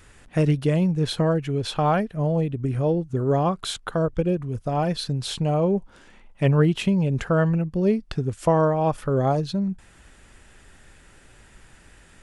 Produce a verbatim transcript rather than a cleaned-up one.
Had he gained this arduous height only to behold the rocks carpeted with ice and snow, and reaching interminably to the far-off horizon?